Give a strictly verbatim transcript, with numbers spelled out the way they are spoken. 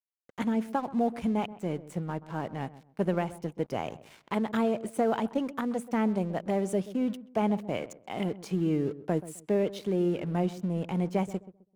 and I felt more connected to my partner for the rest of the day. And I, so I think understanding that there is a huge benefit uh, to you, both spiritually, emotionally, energetically,